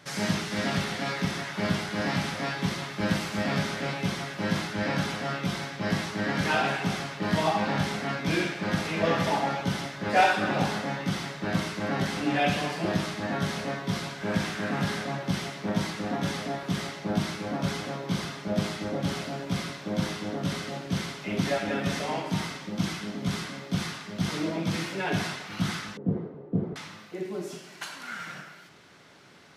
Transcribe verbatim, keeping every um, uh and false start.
Et pause.